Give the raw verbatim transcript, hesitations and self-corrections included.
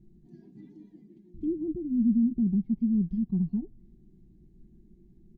তিন ঘন্টার এই অভিযানে তার বাসা থেকে উদ্ধার করা হয়